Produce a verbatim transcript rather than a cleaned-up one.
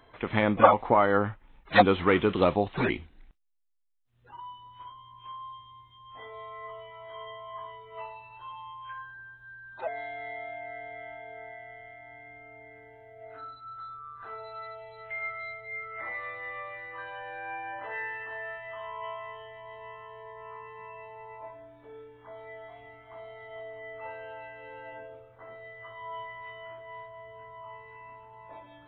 of Handbell Choir and is rated level three.